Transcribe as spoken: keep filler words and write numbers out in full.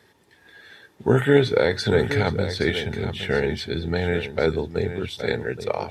Workers' accident compensation insurance is managed by the Labor Standards Office.